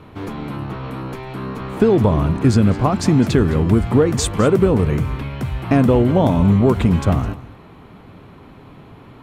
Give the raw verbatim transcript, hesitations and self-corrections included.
Filbond is an epoxy material with great spreadability and a long working time.